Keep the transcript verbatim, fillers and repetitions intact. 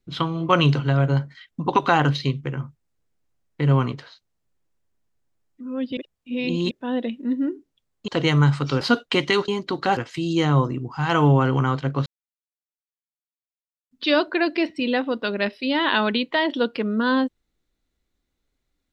Son bonitos, la verdad. Un poco caros, sí, pero, pero bonitos. Oye, qué, qué Y padre. Ujú. estaría más fotografía. ¿Qué te gusta en tu casa? ¿Fotografía o dibujar o alguna otra cosa? Yo creo que sí, la fotografía ahorita es lo que más